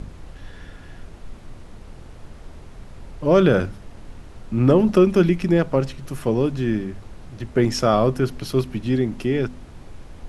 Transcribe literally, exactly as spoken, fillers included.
Olha, não tanto ali que nem a parte que tu falou de, de pensar alto e as pessoas pedirem que